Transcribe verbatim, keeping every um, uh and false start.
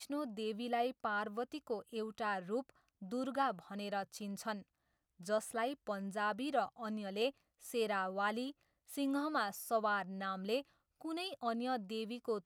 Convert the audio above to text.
विष्णु देवीलाई पार्वतीको एउटा रूप दुर्गा भनेर चिन्छन्, जसलाई पन्जाबी र अन्यले शेरावाली, सिंहमा सवार नामले कुनै अन्य देवीको